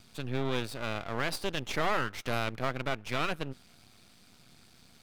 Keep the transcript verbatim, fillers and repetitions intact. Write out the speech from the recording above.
who was uh, arrested and charged. Uh, I'm talking about Jonathan